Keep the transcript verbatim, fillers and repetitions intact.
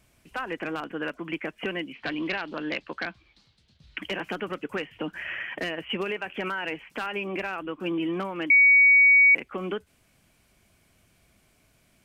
Tra l'altro della pubblicazione di Stalingrado all'epoca era stato proprio questo, eh, si voleva chiamare Stalingrado, quindi il nome condotto